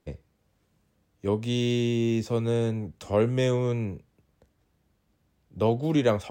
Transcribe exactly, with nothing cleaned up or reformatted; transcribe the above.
여기서는 덜 매운 너구리랑